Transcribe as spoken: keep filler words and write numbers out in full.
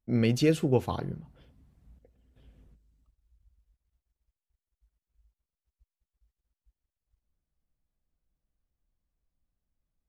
没接触过法语吗？